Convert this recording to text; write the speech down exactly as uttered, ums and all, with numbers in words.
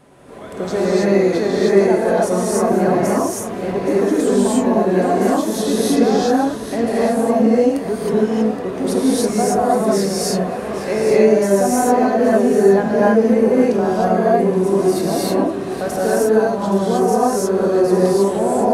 J'ai la conscience et que je suis en je suis déjà informé de tout ce qui se passe dans la mission. Et ça m'a permis d'améliorer le travail de l'évolution parce que je vois que les autres